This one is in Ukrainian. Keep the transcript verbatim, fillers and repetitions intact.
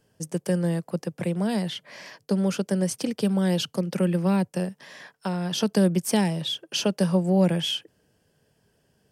з дитиною, яку ти приймаєш, тому що ти настільки маєш контролювати, що ти обіцяєш, що ти говориш.